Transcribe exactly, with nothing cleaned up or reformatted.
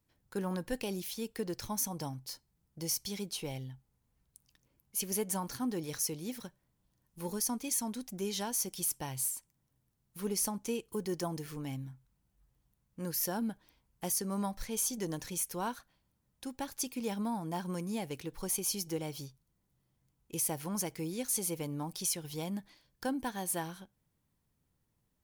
que l'on ne peut qualifier que de transcendante, de spirituelle. Si vous êtes en train de lire ce livre, vous ressentez sans doute déjà ce qui se passe. Vous le sentez au-dedans de vous-même. Nous sommes, à ce moment précis de notre histoire, tout particulièrement en harmonie avec le processus de la vie, et savons accueillir ces événements qui surviennent comme par hasard.